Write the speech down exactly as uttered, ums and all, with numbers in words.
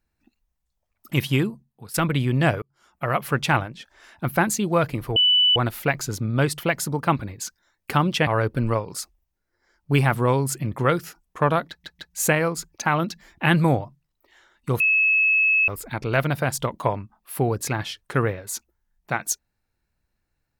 If you, or somebody you know, are up for a challenge and fancy working for one of Flex's most flexible companies, come check our open roles. We have roles in growth, product, sales, talent, and more. You'll find at eleven f s dot com forward slash careers. That's